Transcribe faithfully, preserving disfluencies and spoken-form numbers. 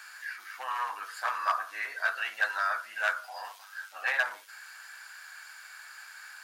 Sous son nom de femme mariée, Adriana Villagrán Réamy.